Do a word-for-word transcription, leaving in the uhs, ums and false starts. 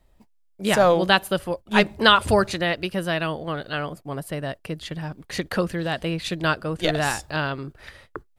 Yeah, so, well, that's the for- I'm not fortunate because I don't want I don't want to say that kids should have should go through that. They should not go through yes. that. Um,